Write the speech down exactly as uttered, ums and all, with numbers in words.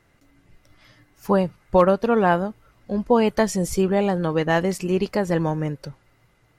Fue, por otro lado, un poeta sensible a las novedades líricas del momento.